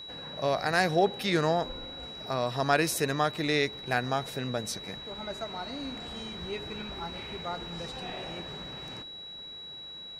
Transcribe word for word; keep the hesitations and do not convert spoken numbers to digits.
And I hope कि you know हमारे cinema के लिए एक लैंडमार्क फिल्म बन सके। तो हम ऐसा माने कि ये फिल्म आने के बाद इंडस्ट्री में एक